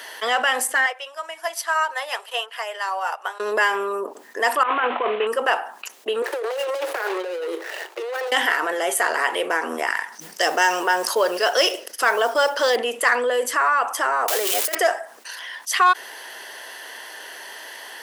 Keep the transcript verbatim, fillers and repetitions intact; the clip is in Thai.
แล้วบางสไตล์ปิงก็ไม่ค่อยชอบนะอย่างเพลงไทยเราอ่ะบางบางนักร้องบางคนปิงก็แบบปิงคือไม่ไม่ฟังเลยปิงว่าเนื้อหามันไร้สาระในบางอย่างแต่บางบางคนก็เอ้ยฟังแล้วเพลิดเพลินดีจังเลยชอบชอบอะไรเงี้ยก็จะชอบ